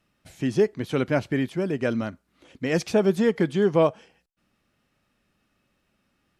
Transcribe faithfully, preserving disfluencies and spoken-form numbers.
physique, mais sur le plan spirituel également. Mais est-ce que ça veut dire que Dieu va